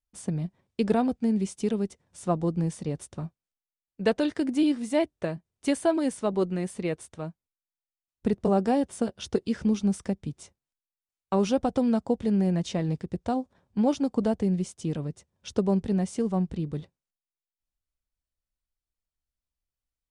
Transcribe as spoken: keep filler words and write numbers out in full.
и грамотно инвестировать свободные средства. Да только где их взять-то, те самые свободные средства? Предполагается, что их нужно скопить. А уже потом накопленный начальный капитал можно куда-то инвестировать, чтобы он приносил вам прибыль.